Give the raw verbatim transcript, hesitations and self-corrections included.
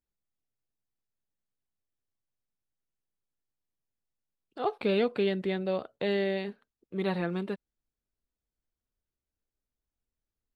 Ok, ok, entiendo. Eh, mira, realmente